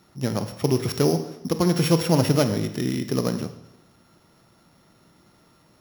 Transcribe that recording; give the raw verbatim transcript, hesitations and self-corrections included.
nie wiem, z przodu czy z tyłu, to pewnie to się otrzyma na siedzeniu i, i tyle będzie.